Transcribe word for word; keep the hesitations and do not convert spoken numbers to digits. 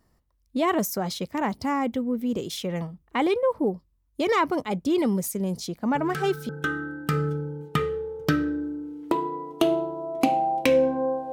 ya rasu a shekara ta dubu biyu da ashirin. Ali Nuhu yana bin addinin Musulunci kamar mahaifi.